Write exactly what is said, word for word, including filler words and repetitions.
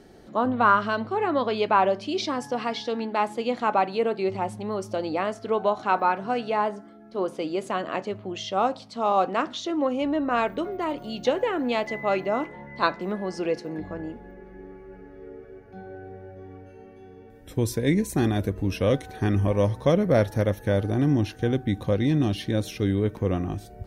آن و همکارم آقای براتی شصت و هشتمین بسته خبری رادیو تصنیم استان یزد رو با خبرهایی از توسعه صنعت پوشاک تا نقش مهم مردم در ایجاد امنیت پایدار تقدیم حضورتون می‌کنیم. توسعه صنعت پوشاک تنها راهکار برطرف کردن مشکل بیکاری ناشی از شیوع کرونا است.